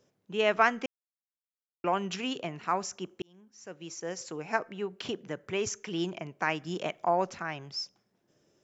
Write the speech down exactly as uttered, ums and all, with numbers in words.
The Advantage laundry and housekeeping services to help you keep the place clean and tidy at all times.